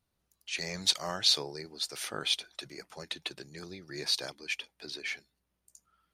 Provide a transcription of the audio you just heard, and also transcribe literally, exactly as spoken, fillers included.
James R. Soley was the first to be appointed to the newly re-established position.